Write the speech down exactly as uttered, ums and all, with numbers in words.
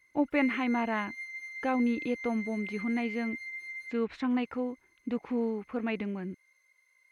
अपेनहाइमारआ गावनि atom bomb दिहुननायजों जोबस्रांनायखौ दुखु फोरमायदोंमोन।